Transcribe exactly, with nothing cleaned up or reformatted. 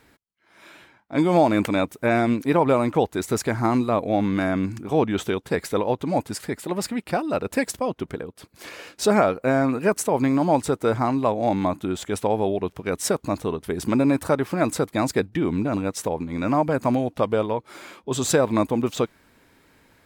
God morgon internet. Um, idag blir det en kortis. Det ska handla om um, radiostyrd text eller automatisk text, eller vad ska vi kalla det? Text på autopilot. Så här, um, rättstavning normalt sett det handlar om att du ska stava ordet på rätt sätt naturligtvis, men den är traditionellt sett ganska dum den rättstavningen. Den arbetar med ordtabeller och så ser den att om du försöker